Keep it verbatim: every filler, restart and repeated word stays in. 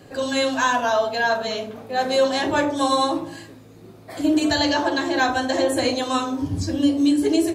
Kung ngayong araw, grabe. Grabe yung effort mo. Hindi talaga ako nahirapan dahil sa inyo, ma'am. Sinisip